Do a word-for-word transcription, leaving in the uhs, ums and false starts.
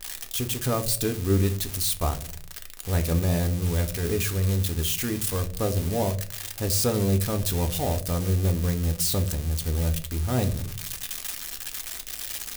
Chichikov stood rooted to the spot, like a man who, after issuing into the street for a pleasant walk, has suddenly come to a halt on remembering that something has been left behind him.